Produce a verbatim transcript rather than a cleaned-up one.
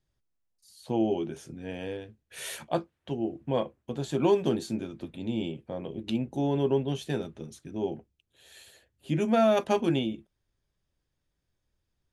そうですね。あと、まあ、私はロンドンに住んでた時に、あの、銀行のロンドン支店だったんですけど、昼間パブに